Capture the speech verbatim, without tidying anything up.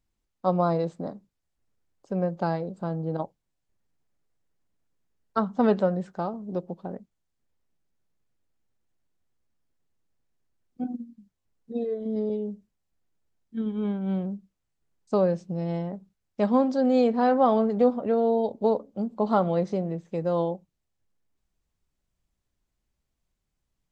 甘いですね。冷たい感じの。あ、食べたんですかどこかで。うん。ええ、うんうんうん。そうですね。いや、本当に台湾お、両、両、ご、んご飯も美味しいんですけど、